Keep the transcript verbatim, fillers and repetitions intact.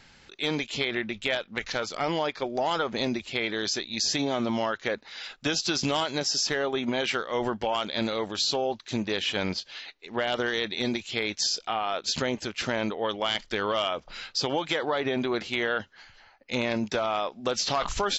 indicator to get, because unlike a lot of indicators that you see on the market, this does not necessarily measure overbought and oversold conditions. Rather, it indicates uh, strength of trend or lack thereof. So we'll get right into it here, and uh, let's talk first